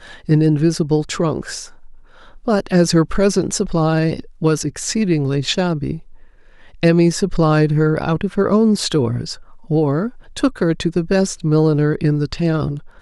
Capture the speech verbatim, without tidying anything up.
in invisible trunks. But as her present supply was exceedingly shabby, Emmy supplied her out of her own stores, or took her to the best milliner in the town,